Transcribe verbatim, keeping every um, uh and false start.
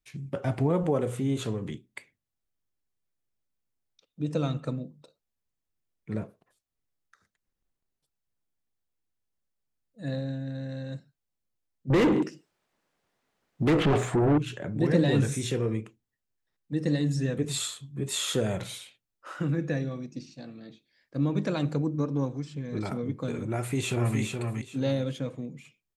ابواب ولا في شبابيك؟ بيت العنكبوت. لا. آه... بيت بيت ما فيهوش بيت ابواب ولا في العز. شبابيك؟ بيت العز يا بيت ابني. الش... بيت الشعر. بيت، ايوه بيت الشعر ماشي. طب ما بيت العنكبوت برضه ما فيهوش لا. شبابيك ولا لا، في لا في شبابيك. شبابيك. لا يا باشا ما فيهوش.